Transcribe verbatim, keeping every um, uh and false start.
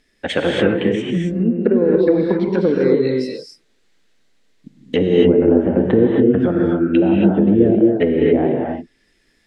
Vaya a saber que sí, pero sé muy poquito sobre ellos. Eh, bueno, las R T T son la mayoría de A I.